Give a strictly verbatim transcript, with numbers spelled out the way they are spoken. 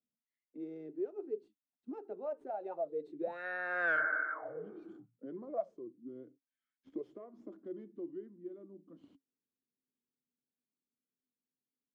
ויובוביץ', תשמע, תבוא הצעה על יובוביץ' אין מה לעשות, שלושתם שחקנים טובים, יהיה לנו קשה.